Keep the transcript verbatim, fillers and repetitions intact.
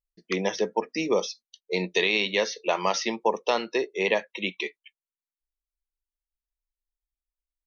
disciplinas deportivas, entre ellas la más importante era cricket.